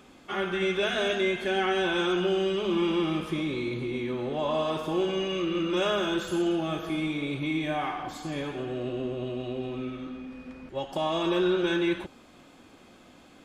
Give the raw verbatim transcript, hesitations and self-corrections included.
بعد ذلك عام فيه يغاث الناس وفيه يعصرون. وقال الملك